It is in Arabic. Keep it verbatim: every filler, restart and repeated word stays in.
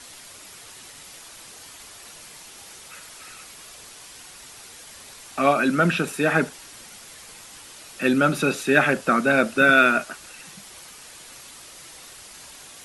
اه الممشى السياحي، الممشى السياحي بتاع دهب ده.